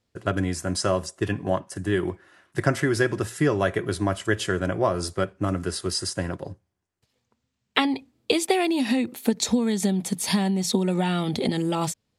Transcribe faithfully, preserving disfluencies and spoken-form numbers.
that Lebanese themselves didn't want to do. The country was able to feel like it was much richer than it was, but none of this was sustainable. And is there any hope for tourism to turn this all around in a lasting